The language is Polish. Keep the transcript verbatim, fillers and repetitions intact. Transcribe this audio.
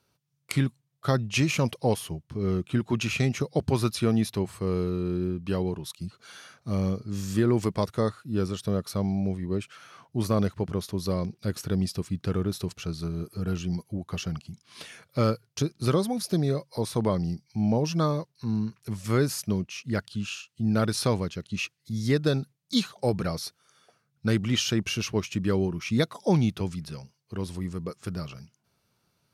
kilkadziesiąt osób, kilkudziesięciu opozycjonistów białoruskich. W wielu wypadkach, ja zresztą jak sam mówiłeś, uznanych po prostu za ekstremistów i terrorystów przez reżim Łukaszenki. Czy z rozmów z tymi osobami można wysnuć jakiś i narysować jakiś jeden ich obraz najbliższej przyszłości Białorusi? Jak oni to widzą, rozwój wydarzeń?